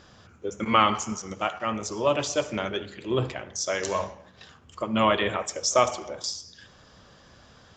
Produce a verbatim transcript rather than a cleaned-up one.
There's the mountains in the background. There's a lot of stuff now that you could look at and say, well, I've got no idea how to get started with this.